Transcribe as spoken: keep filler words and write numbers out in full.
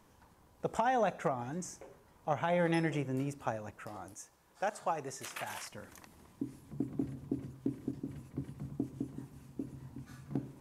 The pi electrons are higher in energy than these pi electrons. That's why this is faster.